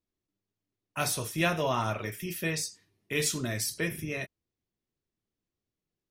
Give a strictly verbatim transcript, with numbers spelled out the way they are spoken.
Asociado a arrecifes, es una especie